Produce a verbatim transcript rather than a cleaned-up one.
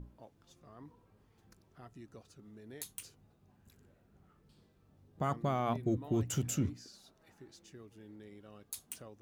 Oxfam, have you got a minute? Pápá oko tútù.